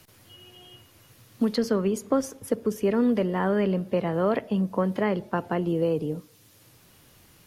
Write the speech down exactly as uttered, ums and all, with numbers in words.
Muchos obispos se pusieron del lado del emperador en contra del papa Liberio.